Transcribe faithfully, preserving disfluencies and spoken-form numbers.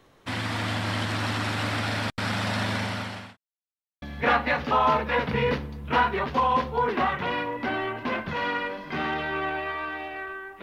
Gracias por decir Radio Popular.